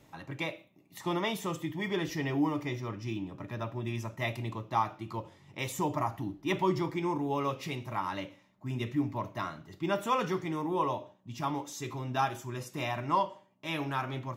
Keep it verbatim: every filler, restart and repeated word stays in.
Perché secondo me insostituibile ce n'è uno che è Jorginho, perché dal punto di vista tecnico, tattico è sopra tutti, e poi gioca in un ruolo centrale, quindi è più importante. Spinazzola gioca in un ruolo, diciamo, secondario sull'esterno, è un'arma importante